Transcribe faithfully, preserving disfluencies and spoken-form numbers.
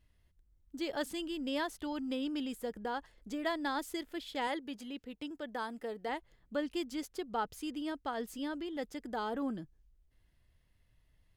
जे असें गी नेहा स्टोर नेईं मिली सकदा जेह्ड़ा ना सिर्फ शैल बिजली फिटिंग प्रदान करदा ऐ बल्के जिस च बापसी दियां पालसियां बी लचकदार होन।